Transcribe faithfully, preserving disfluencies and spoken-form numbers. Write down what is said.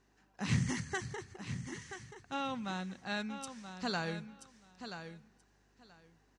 Oh man. Um, oh man. Hello. Um, hello. Hello.